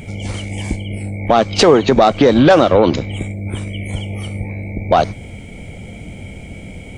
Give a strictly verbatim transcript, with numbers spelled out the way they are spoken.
പച്ച ഒഴിച്ച് ബാക്കി എല്ലാ നിറവും ഉണ്ട്.